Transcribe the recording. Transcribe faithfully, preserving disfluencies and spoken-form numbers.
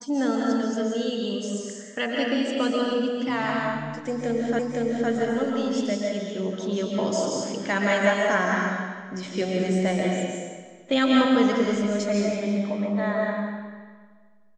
Ensinando os meus amigos para ver o que eles podem indicar. Tô tentando, fa- tentando fazer uma lista aqui do que eu posso ficar mais a par de filmes e séries. Tem alguma coisa que você gostaria de me recomendar?